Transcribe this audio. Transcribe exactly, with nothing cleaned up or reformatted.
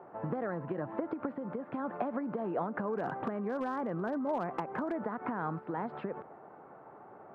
Veterans get a fifty percent discount every day on COTA. Plan your ride and learn more at COTA dot com slash trip.